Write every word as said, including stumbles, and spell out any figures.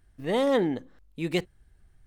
Then you get